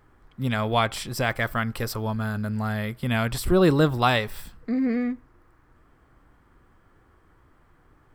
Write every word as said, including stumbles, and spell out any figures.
you know, watch Zac Efron kiss a woman and like, you know, just really live life. Mm-hmm.